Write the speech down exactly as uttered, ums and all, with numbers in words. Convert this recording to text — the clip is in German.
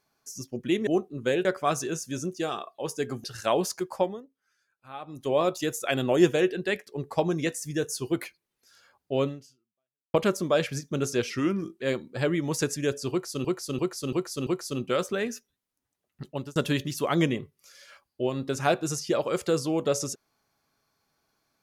das Problem der bewohnten Wälder quasi ist, wir sind ja aus der Gewalt rausgekommen, haben dort jetzt eine neue Welt entdeckt und kommen jetzt wieder zurück. Und Potter zum Beispiel sieht man das sehr schön. Harry muss jetzt wieder zurück, so ein Rück, so ein Rück, so ein Rück, so ein Rück, so ein Dursleys. Und das ist natürlich nicht so angenehm. Und deshalb ist es hier auch öfter so, dass es